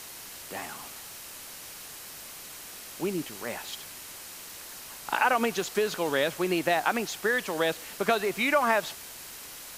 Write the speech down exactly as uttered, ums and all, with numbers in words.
down. We need to rest. I don't mean just physical rest. We need that. I mean spiritual rest, because if you don't have